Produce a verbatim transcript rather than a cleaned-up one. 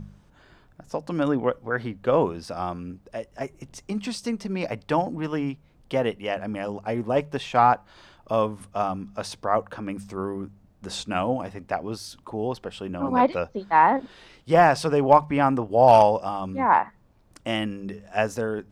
That's ultimately where, where he goes. Um, I, I, it's interesting to me. I don't really get it yet. I mean, I, I like the shot of um, a sprout coming through the snow. I think that was cool, especially knowing oh, that I didn't the see that. Yeah, so they walk beyond the wall. Um, yeah. And as they're